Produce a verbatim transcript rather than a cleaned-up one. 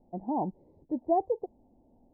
at home, that that's a